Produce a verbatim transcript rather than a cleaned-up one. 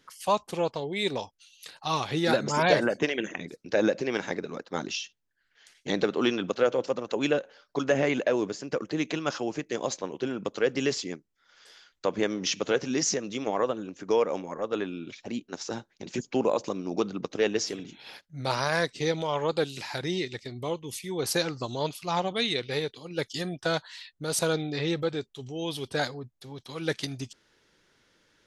فترة طويلة. اه هي لا بس انت معاك. قلقتني من حاجه انت قلقتني من حاجه دلوقتي، معلش. يعني انت بتقولي ان البطاريه هتقعد فتره طويله، كل ده هايل قوي، بس انت قلت لي كلمه خوفتني اصلا، قلت لي ان البطاريات دي ليثيوم. طب هي مش بطاريات الليثيوم دي معرضه للانفجار او معرضه للحريق نفسها؟ يعني في خطوره اصلا من وجود البطاريه الليثيوم دي؟ معاك، هي معرضة للحريق، لكن برضو في وسائل ضمان في العربية اللي هي تقول لك امتى مثلا هي بدأت تبوظ، وتع- وت- وتقول لك